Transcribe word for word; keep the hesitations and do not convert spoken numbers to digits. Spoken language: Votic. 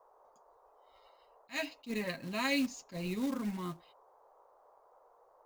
Ähkärä läiska jurma